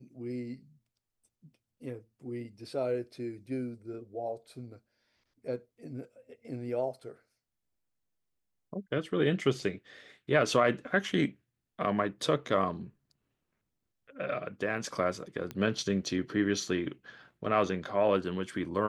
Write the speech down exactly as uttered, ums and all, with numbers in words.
we, you know, we decided to do the waltz in the, at, in the, in the altar. Okay, that's really interesting. Yeah, so I actually, um, I took um, a dance class, like I was mentioning to you previously, when I was in college, in which we learned